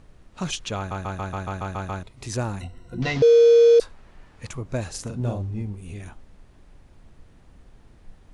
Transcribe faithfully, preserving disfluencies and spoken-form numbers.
Hush, child, it is I, the name. It were best that none knew me here.